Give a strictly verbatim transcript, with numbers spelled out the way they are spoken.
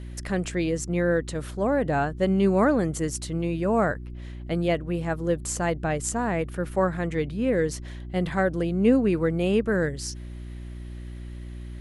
This country is nearer to Florida than New Orleans is to New York, and yet we have lived side by side for four hundred years and hardly knew we were neighbors.